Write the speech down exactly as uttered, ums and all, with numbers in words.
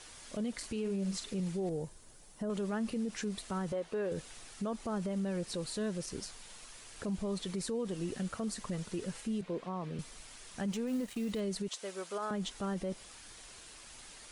unexperienced in war, held a rank in the troops by their birth, not by their merits or services, composed a disorderly and consequently a feeble army, and during the few days which they were obliged by their